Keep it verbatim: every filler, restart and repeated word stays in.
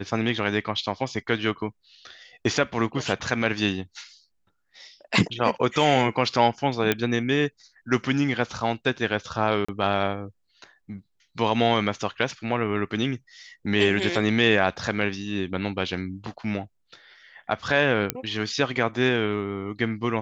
dessin animé que j'ai regardé quand j'étais enfant, c'est Code Lyoko. Et ça, pour le coup, Bon, ça a je- très mal vieilli. Genre, autant euh, quand j'étais enfant, j'avais bien aimé, l'opening restera en tête et restera euh, bah, vraiment euh, masterclass pour moi, le- l'opening. Mais le dessin Mhm. animé a très mal vieilli et maintenant, bah, j'aime beaucoup moins. Après, euh, j'ai aussi regardé euh, Gumball